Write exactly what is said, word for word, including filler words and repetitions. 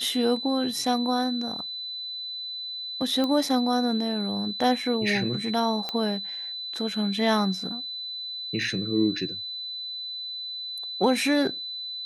学过相关的，我学过相关的内容，但是你什么？我不知道会做成这样子。你什么时候入职的？我是